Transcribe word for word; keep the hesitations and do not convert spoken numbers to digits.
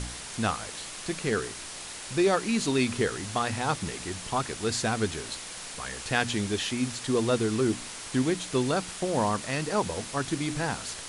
Knives to carry. They are easily carried by half-naked, pocketless savages by attaching the sheaths to a leather loop through which the left forearm and elbow are to be passed.